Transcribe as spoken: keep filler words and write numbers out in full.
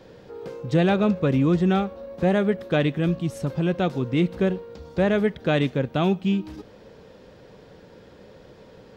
जलागम परियोजना पैराविट कार्यक्रम की सफलता को देखकर पैराविट कार्यकर्ताओं की